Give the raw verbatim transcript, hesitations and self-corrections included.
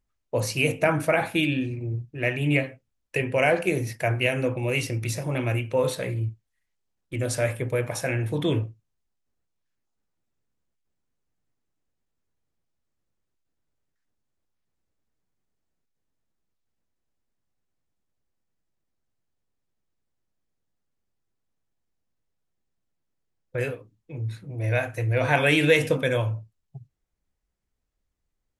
o si es tan frágil la línea temporal que es cambiando, como dicen, pisas una mariposa y, y no sabes qué puede pasar en el futuro. Puedo- me va- te- me vas a reír de esto, pero